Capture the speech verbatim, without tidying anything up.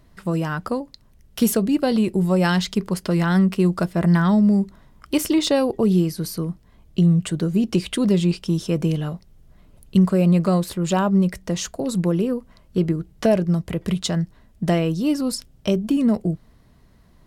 vojakov, ki so bivali v vojaški postojanki v Kafarnaumu, je slišal o Jezusu in čudovitih čudežih, ki jih je delal. In ko je njegov služabnik težko zbolel, je bil trdno prepričan, da je Jezus edino up.